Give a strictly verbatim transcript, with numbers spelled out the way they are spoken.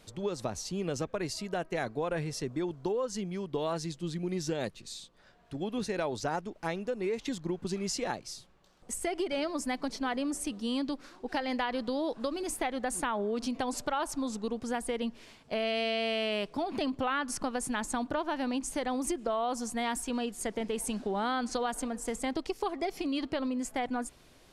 As duas vacinas, a Aparecida até agora recebeu doze mil doses dos imunizantes. Tudo será usado ainda nestes grupos iniciais. Seguiremos, né, continuaremos seguindo o calendário do, do Ministério da Saúde. Então, os próximos grupos a serem é, contemplados com a vacinação provavelmente serão os idosos, né, acima de setenta e cinco anos ou acima de sessenta, o que for definido pelo Ministério. Nós